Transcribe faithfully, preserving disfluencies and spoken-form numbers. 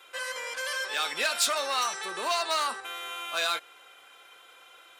Jak nie trzeba, to dwoma, a jak